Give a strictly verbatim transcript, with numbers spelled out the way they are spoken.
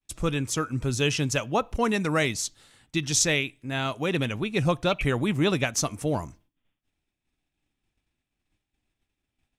put in certain positions. At what point in the race did you say, now, wait a minute, if we get hooked up here, we've really got something for them?